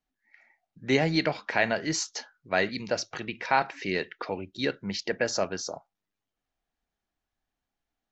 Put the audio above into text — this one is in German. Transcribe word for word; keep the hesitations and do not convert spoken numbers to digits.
Wer jedoch keiner ist, weil ihm das Prädikat fehlt, korrigiert mich der Besserwisser.